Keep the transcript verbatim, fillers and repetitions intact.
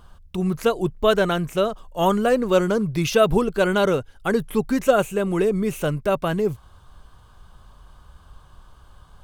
तुमचं उत्पादनांचं ऑनलाइन वर्णन दिशाभूल करणारं आणि चुकीचं असल्यामुळे मी संतापाने